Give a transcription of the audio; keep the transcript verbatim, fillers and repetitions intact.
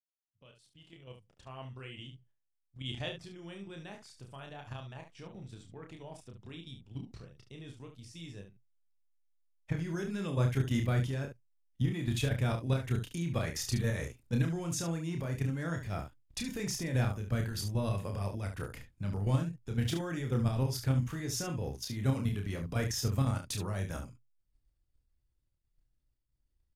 But speaking of Tom Brady, we head to New England next to find out how Mac Jones is working off the Brady blueprint in his rookie season. Have you ridden an electric e-bike yet? You need to check out Lectric E-Bikes today, the number one selling e-bike in America. Two things stand out that bikers love about Lectric. Number one, the majority of their models come pre-assembled, so you don't need to be a bike savant to ride them.